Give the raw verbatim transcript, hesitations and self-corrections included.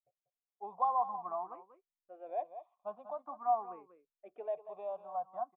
igual ao do Broly, estás a ver? Mas enquanto o Broly, aquilo é poder latente,